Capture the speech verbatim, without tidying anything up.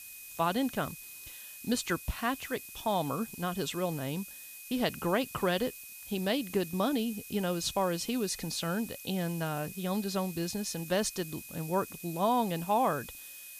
Spot income. Mister Patrick Palmer, not his real name, he had great credit. He made good money, you know, as far as he was concerned, and uh, he owned his own business, invested and worked long and hard